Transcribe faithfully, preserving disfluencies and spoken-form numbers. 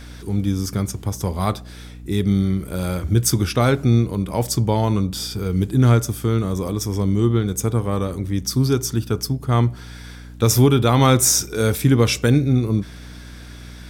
um dieses ganze Pastorat eben äh, mitzugestalten und aufzubauen und äh, mit Inhalt zu füllen, also alles, was an Möbeln et cetera da irgendwie zusätzlich dazu kam. Das wurde damals äh, viel über Spenden und